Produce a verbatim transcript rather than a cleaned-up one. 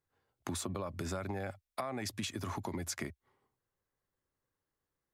Působila bizarně a nejspíš i trochu komicky.